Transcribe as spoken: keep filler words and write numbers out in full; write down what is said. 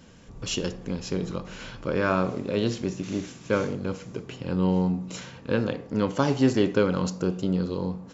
oh shit I think I said it too loud but ya I just basically fell in love with the piano and then like you know five years later when I was thirteen years old